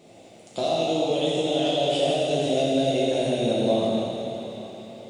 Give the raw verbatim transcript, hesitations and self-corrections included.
قالوا بعثنا على شهادة أن لا إله إلا الله